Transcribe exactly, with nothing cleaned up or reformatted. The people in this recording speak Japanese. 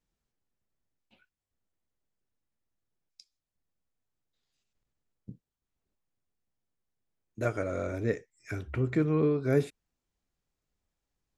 だからね、あの東京の外資